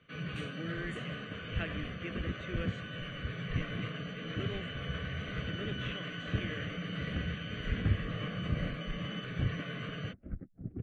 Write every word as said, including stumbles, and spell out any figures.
your word and how you've given it to us in, in, in little in little chunks here.